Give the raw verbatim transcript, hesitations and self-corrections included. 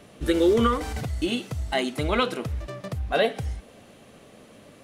Tengo uno y ahí tengo el otro, ¿vale?